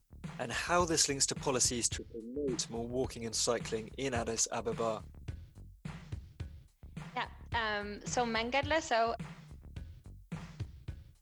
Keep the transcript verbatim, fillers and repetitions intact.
and how this links to policies to promote more walking and cycling in Addis Ababa. Ja, um, so Mengedle, so